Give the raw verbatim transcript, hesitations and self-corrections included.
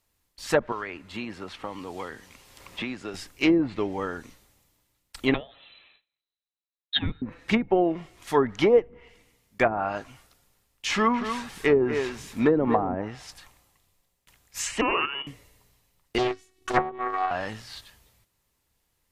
separate Jesus from the Word. Jesus is the Word. You know, people forget God. Truth, Truth is, is minimized. Sin is glamorized.